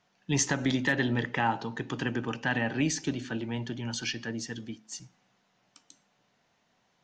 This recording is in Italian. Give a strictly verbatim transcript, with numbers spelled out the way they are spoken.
L'instabilità del mercato, che potrebbe portare al rischio di fallimento di una società di servizi.